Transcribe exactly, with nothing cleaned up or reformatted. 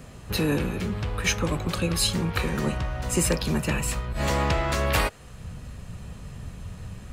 Euh, que je peux rencontrer aussi, donc euh, oui, c'est ça qui m'intéresse.